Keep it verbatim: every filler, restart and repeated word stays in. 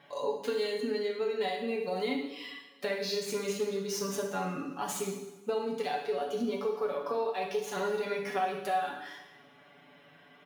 úplne sme neboli na jednej vlne, takže si myslím, že by som sa tam asi veľmi trápila tých niekoľko rokov, aj keď samozrejme kvalita